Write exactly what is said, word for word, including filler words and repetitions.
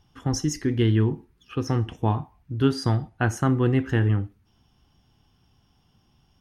Francisque Gaillot, soixante-trois, deux cents à Saint-Bonnet-Près-Riom